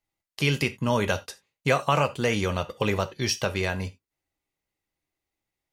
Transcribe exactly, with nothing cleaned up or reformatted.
Kiltit noidat ja arat leijonat olivat ystäviäni.